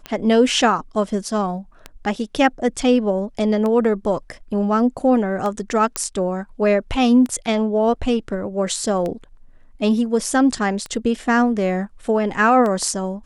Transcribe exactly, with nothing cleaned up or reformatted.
had no shop of his own, but he kept a table and an order book in one corner of the drugstore where paints and wallpaper were sold, and he was sometimes to be found there for an hour or so